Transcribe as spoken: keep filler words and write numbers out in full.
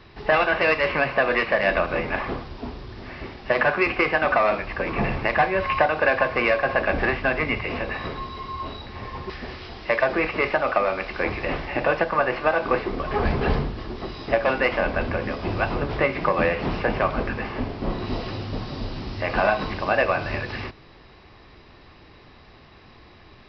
お待たせをいたしました。ご乗車ありがとうございます。各駅停車の川口湖行きですね。上尾北の倉加瀬赤坂鶴子の順に停車です。各駅停車の川口湖行きです。到着までしばらくご辛抱願います。この電車の担当乗務員は運転士小林少々方です。川口湖までご案内をいたします。